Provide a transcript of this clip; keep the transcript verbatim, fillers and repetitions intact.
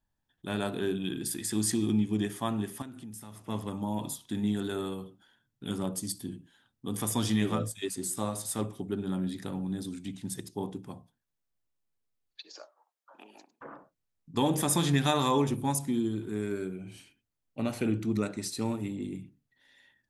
Là, là, euh, c'est c'est aussi au niveau des fans, les fans qui ne savent pas vraiment soutenir leurs leurs artistes. Donc, de façon C'est générale, vrai. c'est c'est ça, c'est ça le problème de la musique camerounaise aujourd'hui qui ne s'exporte pas. C'est ça. Donc, de façon générale, Raoul, je pense que euh, on a fait le tour de la question et